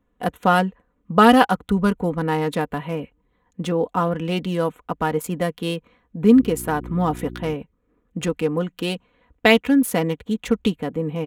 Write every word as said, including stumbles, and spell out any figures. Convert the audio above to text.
اطفال بارہ اکتوبر کو منایا جاتا ہے جو آور لیڈی آف اپاریسیدا کے دن کے ساتھ موافق ہے جو کہ ملک کے پیٹرون سینٹ کی چھٹی کا دن ہے۔